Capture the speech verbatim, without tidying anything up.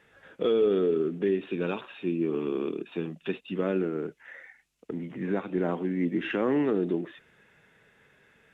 euh, ben, Ségalart, c'est euh, un festival euh, des arts de la rue et des champs. Donc